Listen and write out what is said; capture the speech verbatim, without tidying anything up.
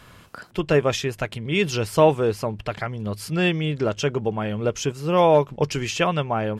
Tutaj właśnie jest taki mit, że sowy są ptakami nocnymi. Dlaczego? Bo mają lepszy wzrok. Oczywiście one mają